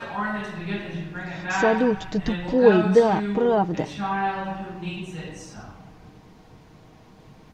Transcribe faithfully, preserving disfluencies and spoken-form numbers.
Салют, ты тупой, да, правда.